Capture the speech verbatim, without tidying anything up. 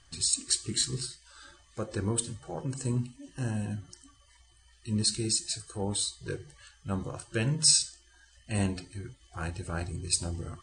six pixels. But the most important thing uh, in this case is of course the number of bends, and by dividing this number